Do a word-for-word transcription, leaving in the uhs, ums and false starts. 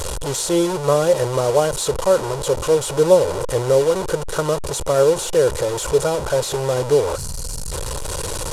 You see, my and my wife's apartments are close below, and no one could come up the spiral staircase without passing my door.